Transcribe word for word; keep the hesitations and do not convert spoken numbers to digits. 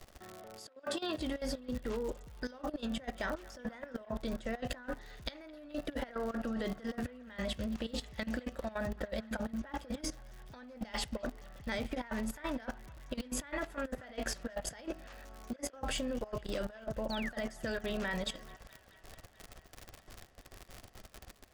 So what you need to do is you need to log in into your account. So then logged into your account, and then you need to head over to the delivery management page and click on the incoming packages on your dashboard. Now if you haven't signed up, you can sign up from the FedEx website. This option will be available on FedEx Delivery Manager.